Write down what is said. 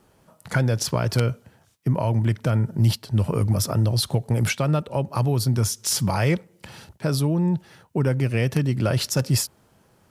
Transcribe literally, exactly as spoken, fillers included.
kann der zweite im Augenblick dann nicht noch irgendwas anderes gucken. Im Standard-Abo sind es zwei Personen oder Geräte, die gleichzeitig